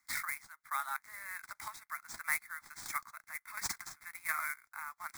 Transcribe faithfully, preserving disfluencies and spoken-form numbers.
Freezer product. The, the Potter brothers, the maker of this chocolate, they posted this video uh, once